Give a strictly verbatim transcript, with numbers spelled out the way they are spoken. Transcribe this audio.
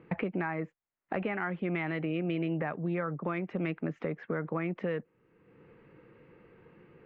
recognize, again, our humanity, meaning that we are going to make mistakes. We're going to